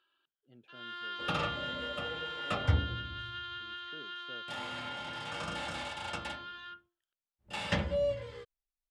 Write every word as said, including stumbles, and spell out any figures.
in terms of uh, these truths. So